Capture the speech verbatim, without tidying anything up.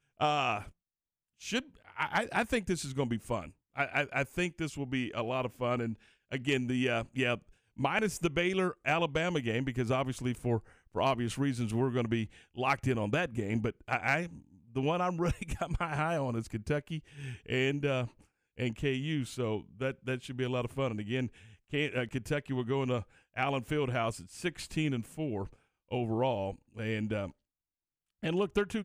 Uh, should I, I think this is going to be fun. I, I, I think this will be a lot of fun. And, again, the uh, yeah, minus the Baylor-Alabama game, because obviously for, for obvious reasons we're going to be locked in on that game. But I, I the one I'm really got my eye on is Kentucky and uh, and K U. So that, that should be a lot of fun. And, again, Can, uh, Kentucky will go into Allen Fieldhouse at sixteen and four overall. And, uh, and look, they're two